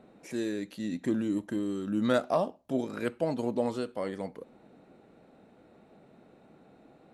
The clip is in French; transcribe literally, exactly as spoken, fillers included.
c'est- qui, que l'hu- que l'humain a pour répondre au danger, par exemple.